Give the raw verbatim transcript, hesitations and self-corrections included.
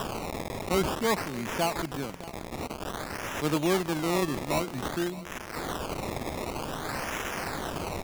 Most skillfully sought for Jim. For the word of the Lord is rightly true.